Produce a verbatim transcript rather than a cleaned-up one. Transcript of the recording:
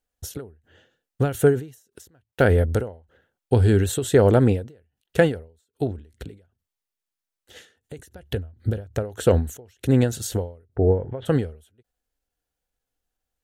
känslor, varför viss smärta är bra och hur sociala medier kan göra oss olyckliga. Experterna berättar också om forskningens svar på vad som gör oss lyckliga.